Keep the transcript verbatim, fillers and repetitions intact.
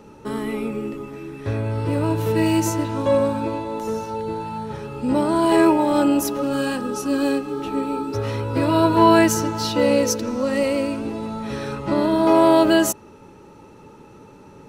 Your face it haunts my once pleasant dreams. Your voice it chased away all the